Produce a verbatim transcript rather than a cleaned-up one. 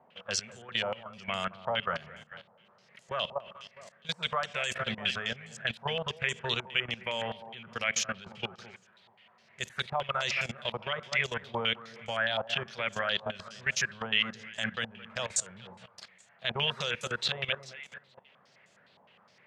as an audio-on-demand program. Well, this is a great day for the museum and for all the people who've been involved in the production of this book. It's the culmination of a great deal of work by our two collaborators, Richard Reid and Brendan Kelson, and also for the team at